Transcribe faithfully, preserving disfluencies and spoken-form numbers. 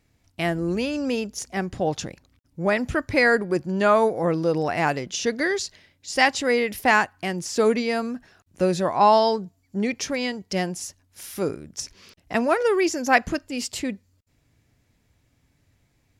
and lean meats and poultry. When prepared with no or little added sugars, saturated fat, and sodium, those are all nutrient-dense foods. And one of the reasons I put these two